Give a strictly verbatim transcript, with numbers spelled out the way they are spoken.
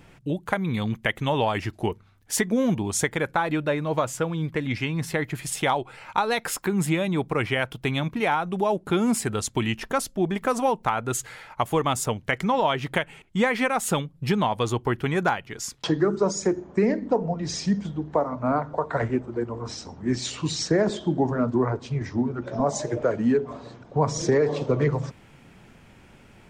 o caminhão tecnológico. Segundo o secretário da Inovação e Inteligência Artificial, Alex Canziani, o projeto tem ampliado o alcance das políticas públicas voltadas à formação tecnológica e à geração de novas oportunidades. Chegamos a setenta municípios do Paraná com a carreta da inovação. Esse sucesso que o governador Ratinho Júnior, que a nossa secretaria, com a sete, também com a